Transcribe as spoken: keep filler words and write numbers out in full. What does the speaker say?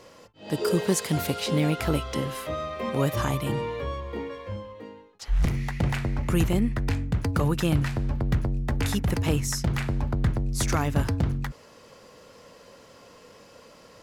The Cooper's Confectionery Collective. Worth hiding. Breathe in. Go again. Keep the pace. Striver.